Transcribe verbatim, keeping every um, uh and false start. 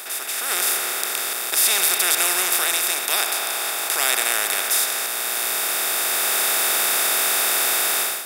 For truth, it seems that there's no room for anything but pride and arrogance.